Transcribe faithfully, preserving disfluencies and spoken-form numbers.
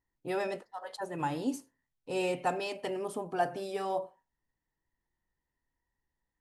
y obviamente son hechas de maíz. Eh, también tenemos un platillo